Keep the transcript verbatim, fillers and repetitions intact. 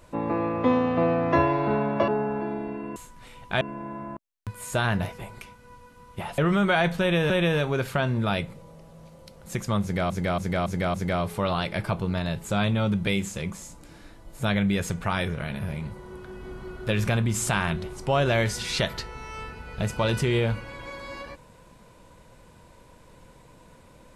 I Sand, I think. Yes. I remember I played it played it with a friend like six months ago, ago, ago, ago, ago for like a couple minutes, so I know the basics. It's not gonna be a surprise or anything. There's gonna be sand. Spoilers, shit. I spoil it to you.